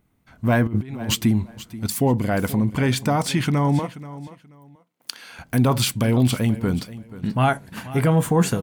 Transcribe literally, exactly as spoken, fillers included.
Wij hebben binnen ons team het voorbereiden van een presentatie genomen. En dat is bij ons één punt. Maar ik kan me voorstellen